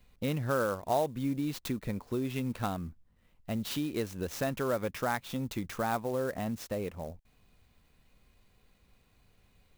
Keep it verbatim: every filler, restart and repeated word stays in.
In her all beauties to conclusion come, and she is the center of attraction to traveler and stay-at-home.